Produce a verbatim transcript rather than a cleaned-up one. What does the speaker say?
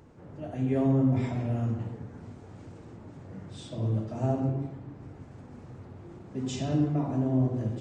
در ایام محرم سال قبل به چند معنا در